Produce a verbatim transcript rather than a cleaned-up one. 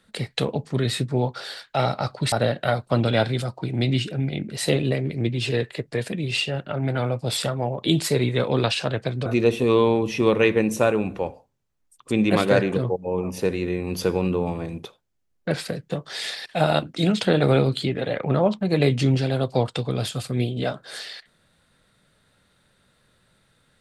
pacchetto oppure si può a- acquistare eh, quando le arriva qui. Mi dice- mi- se lei mi mi dice che preferisce, almeno lo possiamo inserire o lasciare perdere. Dire, ci ci vorrei pensare un po', quindi magari lo Perfetto. può inserire in un secondo momento. Perfetto. Eh, inoltre le volevo chiedere, una volta che lei giunge all'aeroporto con la sua famiglia,